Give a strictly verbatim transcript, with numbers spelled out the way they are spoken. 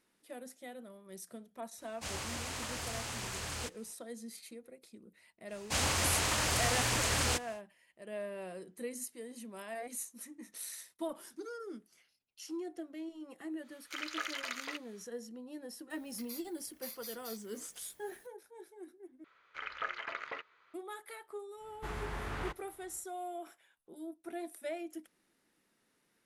que horas que era, não, mas quando passava, eu não podia parar comigo. Eu só existia pra aquilo. Era um. Era. Era, era Três Espiãs Demais. Pô, hum, tinha também. Ai meu Deus, como é que eram as meninas? As meninas. su- Ah, minhas meninas superpoderosas. O macaco louco, o professor, o prefeito